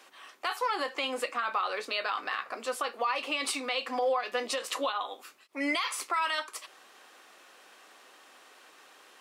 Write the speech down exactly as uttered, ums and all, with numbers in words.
That's one of the things that kind of bothers me about MAC. I'm just like, why can't you make more than just twelve? Next product.